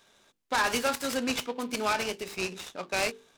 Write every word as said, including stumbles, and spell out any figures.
Pá, diz aos teus amigos para continuarem a ter filhos, ok?